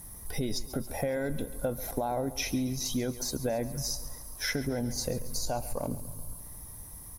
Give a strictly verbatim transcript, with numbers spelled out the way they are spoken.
Paste prepared of flour, cheese, yolks of eggs, sugar and saffron.